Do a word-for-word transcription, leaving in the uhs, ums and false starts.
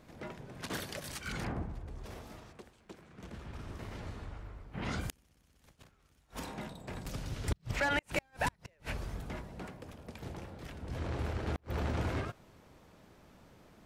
Friendly Scarab active.